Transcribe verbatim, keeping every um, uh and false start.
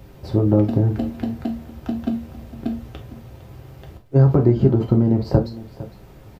इसमें डालते हैं। यहाँ पर देखिए दोस्तों मैंने सब